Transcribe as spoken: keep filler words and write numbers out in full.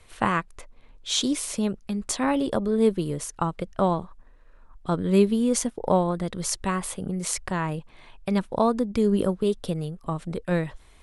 fact, she seemed entirely oblivious of it all, oblivious of all that was passing in the sky and of all the dewy awakening of the earth.